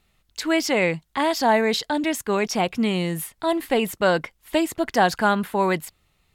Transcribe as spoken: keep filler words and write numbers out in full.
Twitter, at Irish underscore tech news. On Facebook, facebook.com forward